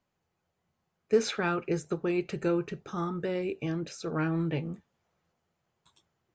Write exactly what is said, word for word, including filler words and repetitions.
This route is the way to go to Palm Bay and surrounding.